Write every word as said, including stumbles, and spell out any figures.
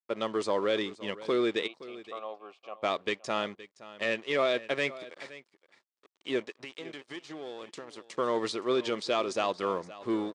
numbers already. You know, clearly the eighteen turnovers jump out big time. And, you know, I, I think, you know, the, the individual in terms of turnovers that really jumps out is Al Durham, who